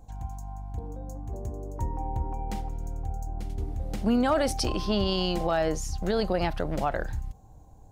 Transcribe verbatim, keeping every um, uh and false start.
We noticed he was really going after water.